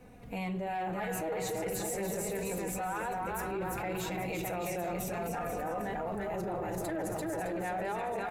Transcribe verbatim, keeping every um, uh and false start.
And uh, like I said, it's just, it's just, it's just it's live, it's beautification, it's also development, element as well as tourism. So, you know, it all